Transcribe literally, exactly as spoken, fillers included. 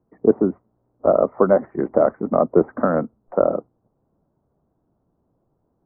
This is uh, for next year's taxes, not this current uh,